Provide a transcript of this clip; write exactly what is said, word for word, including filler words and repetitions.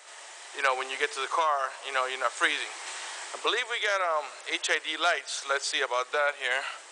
you know, when you get to the car, you know, you're not freezing. I believe we got um, H I D lights. Let's see about that here.